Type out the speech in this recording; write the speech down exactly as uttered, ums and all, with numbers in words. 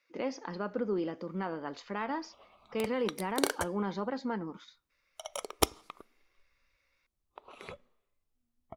tres es va produir la tornada dels frares, que hi realitzaren algunes obres menors.